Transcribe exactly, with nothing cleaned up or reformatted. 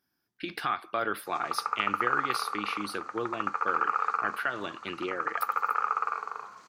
Peacock butterflies and various species of woodland bird are prevalent in the area.